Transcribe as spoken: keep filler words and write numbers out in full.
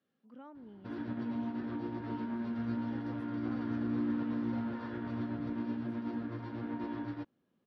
Ogromnie jest to ciężkie.